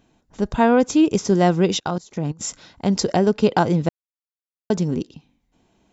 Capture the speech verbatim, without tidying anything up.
The priority is to leverage our strengths and to allocate our investments accordingly.